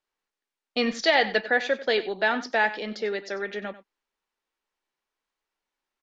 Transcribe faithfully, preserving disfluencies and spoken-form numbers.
Instead, the pressure plate will bounce back into its original